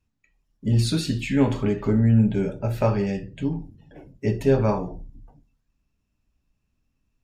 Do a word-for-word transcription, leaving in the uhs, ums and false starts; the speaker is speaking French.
Il se situe entre les communes de Afariaituh et Tervaroh.